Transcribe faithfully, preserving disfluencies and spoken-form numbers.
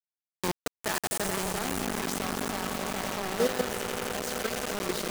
Reminding yourself about how live as frequently as you